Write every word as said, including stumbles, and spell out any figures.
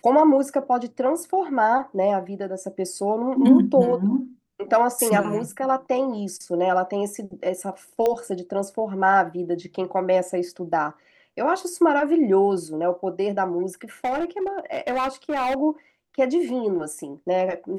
como a música pode transformar, né, a vida dessa pessoa num, num todo. Uhum. Então, assim, a Sim. música, ela tem isso, né? Ela tem esse, essa força de transformar a vida de quem começa a estudar. Eu acho isso maravilhoso, né? O poder da música. E fora que é, ma- é- eu acho que é algo que é divino, assim, né?